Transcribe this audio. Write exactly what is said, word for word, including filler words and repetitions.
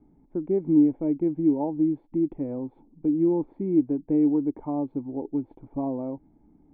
Forgive me if I give you all these details, but you will see that they were the cause of what was to follow.